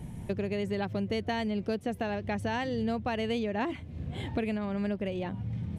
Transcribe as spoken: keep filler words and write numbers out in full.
Yo creo que desde la Fonteta, en el coche hasta la Casal, no paré de llorar, porque no, no me lo creía.